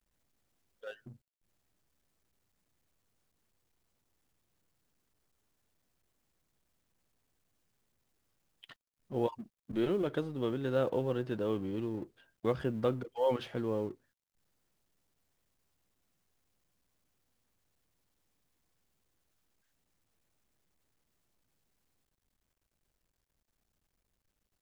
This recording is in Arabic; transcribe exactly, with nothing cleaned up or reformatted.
هو بيقولوا لا كاسا دي بابيل ده اوفر ريتد قوي، بيقولوا واخد ضجه، هو مش حلو قوي.